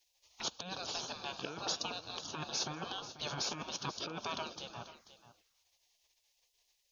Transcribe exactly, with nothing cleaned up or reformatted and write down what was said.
Später sich in der Filmstunden für Filme, die wahrscheinlich der Filmwelt dienen.